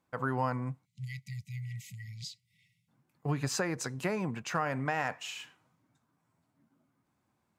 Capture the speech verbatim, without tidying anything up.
everyone get their thing on freeze. We could say it's a game to try and match